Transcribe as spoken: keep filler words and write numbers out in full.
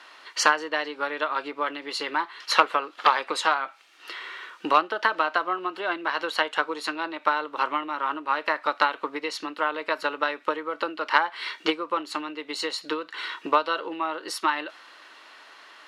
साझेदारी गरेर अघि बढ्ने विषयमा छलफल भएको छ। वन तथा वातावरण मन्त्री ऐन बहादुर साई ठकुरीसँग नेपाल भ्रमणमा रहनुभएका कतारको विदेश मन्त्रालयका जलवायु परिवर्तन तथा दिगोपन सम्बन्धी विशेष दूत बदर उमर इस्माइल